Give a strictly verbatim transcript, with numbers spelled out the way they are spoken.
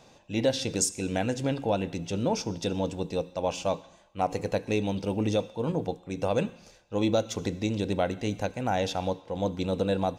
Leadership skill management কোয়ালিটির জন্য সূর্যের মজবুতি অত্যাবশ্যক। না থেকে থাকলে এই মন্ত্রগুলি জপ করুন, উপকৃত হবেন। রবিবার ছুটির দিন, যদি বাড়িতেই থাকেন আয়েস আমোদ প্রমোদ বিনোদনের মাধ্যমে